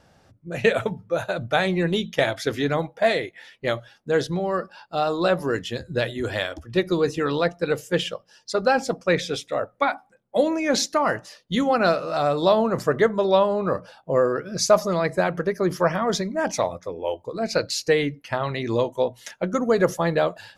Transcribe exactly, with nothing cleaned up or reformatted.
you know, bang your kneecaps if you don't pay. You know, there's more uh, leverage that you have, particularly with your elected official. So that's a place to start, but only a start. You want a, a loan, a forgivable loan, or or something like that, particularly for housing. That's all at the local. That's at state, county, local. A good way to find out